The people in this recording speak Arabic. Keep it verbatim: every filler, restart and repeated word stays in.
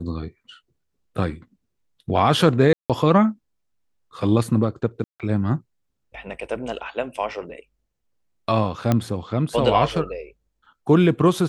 اتغير. طيب، وعشر دقايق فخرة خلصنا بقى كتابة الأحلام. ها، احنا كتبنا الاحلام في عشر دقايق، اه خمسة وخمسة فاضل عشر وعشر، دقايق. كل بروسيس